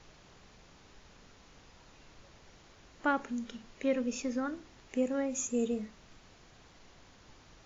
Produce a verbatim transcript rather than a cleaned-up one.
папаньки первый сезон первая серия